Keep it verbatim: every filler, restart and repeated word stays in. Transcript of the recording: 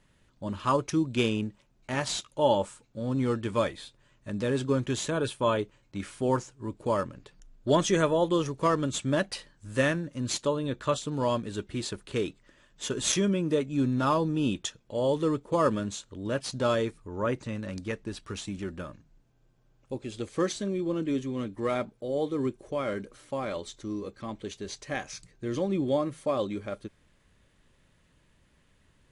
on how to gain S off on your device, and that is going to satisfy the fourth requirement. Once you have all those requirements met, then installing a custom ROM is a piece of cake. So assuming that you now meet all the requirements, let's dive right in and get this procedure done. Okay, so the first thing we want to do is we want to grab all the required files to accomplish this task. There's only one file you have to